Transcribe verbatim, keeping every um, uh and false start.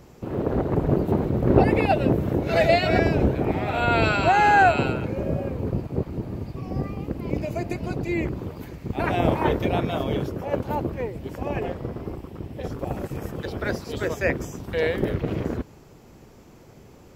Il devait être contigo. Ah não, vai tirar não, este. É attrapé. Olha. Este parece super sexy. É.